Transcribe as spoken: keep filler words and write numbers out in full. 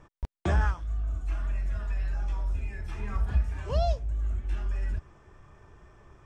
Now. Woo!